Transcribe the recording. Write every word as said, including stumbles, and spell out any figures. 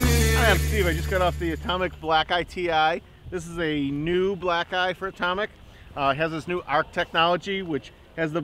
Hi, I'm Steve. I just got off the Atomic Black Eye T I. This is a new Black Eye for Atomic. Uh, it has this new ARC technology, which has the